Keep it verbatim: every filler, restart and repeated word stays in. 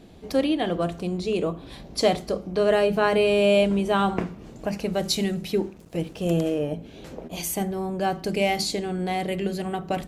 Torino lo porti in giro. Certo, dovrai fare, mi sa, qualche vaccino in più perché essendo un gatto che esce non è recluso in un appartamento